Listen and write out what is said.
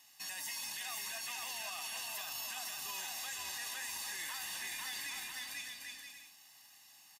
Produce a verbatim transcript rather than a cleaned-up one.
Allende Laura Novoa, cantando veinte veinte.